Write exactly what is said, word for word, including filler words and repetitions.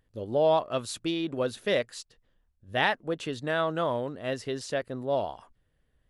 The law of speed was fixed, that which is now known as his second law.